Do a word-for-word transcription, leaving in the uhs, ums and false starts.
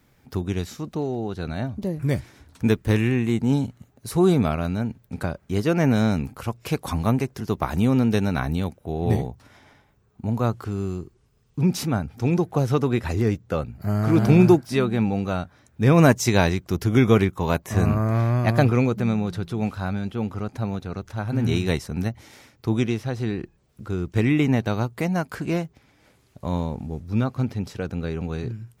독일의 수도잖아요. 네. 네. 근데 베를린이 소위 말하는, 그러니까 예전에는 그렇게 관광객들도 많이 오는 데는 아니었고 네. 뭔가 그 음침한 동독과 서독이 갈려있던 아. 그리고 동독 지역엔 뭔가 네오나치가 아직도 드글거릴 것 같은 아. 약간 그런 것 때문에 뭐 저쪽은 가면 좀 그렇다 뭐 저렇다 하는 음. 얘기가 있었는데 독일이 사실 그 베를린에다가 꽤나 크게 어 뭐 문화 콘텐츠라든가 이런 거에 음.